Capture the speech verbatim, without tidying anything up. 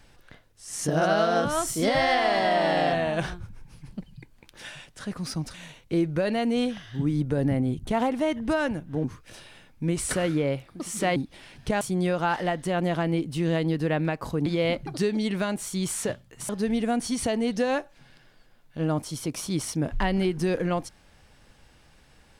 Sorcière. Très concentrée. Et bonne année. Oui, bonne année. Car elle va être bonne. Bon, mais ça y est, ça y est. Car signera la dernière année du règne de la Macronie. deux mille vingt-six. deux mille vingt-six, année de l'antisexisme. Année de l'anti...